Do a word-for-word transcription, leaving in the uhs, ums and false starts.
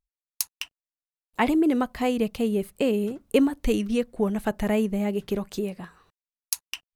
arĩmi nĩ makaire K F A ĩmateithie kuona bataraitha ya gĩkĩro kĩega.